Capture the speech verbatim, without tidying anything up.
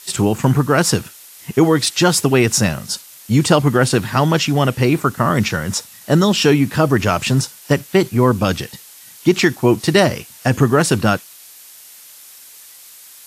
tool from Progressive. It works just the way it sounds. You tell Progressive how much you want to pay for car insurance, and they'll show you coverage options that fit your budget. Get your quote today at progressive dot com.